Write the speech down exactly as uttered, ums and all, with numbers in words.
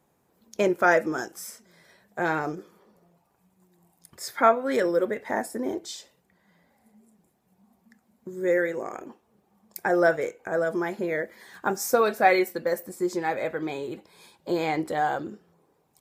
in five months. Um, it's probably a little bit past an inch. Very long. I love it. I love my hair. I'm so excited. It's the best decision I've ever made. And um,